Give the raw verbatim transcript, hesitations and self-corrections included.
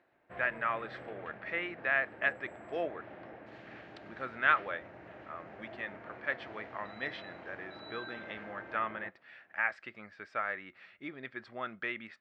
that knowledge forward, pay that ethic forward, because in that way um, we can perpetuate our mission, that is building a more dominant, ass-kicking society, even if it's one baby